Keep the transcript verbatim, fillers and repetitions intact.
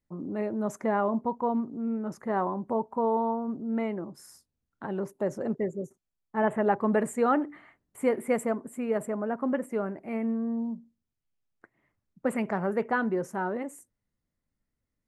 me- nos quedaba un poco, nos quedaba un poco menos a los pesos, en pesos. Al hacer la conversión, si, si hacíamos, si hacíamos la conversión en, pues en casas de cambio, ¿sabes?